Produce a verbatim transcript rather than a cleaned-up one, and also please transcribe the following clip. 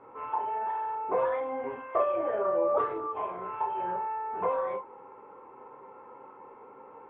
One, two, one and two, one.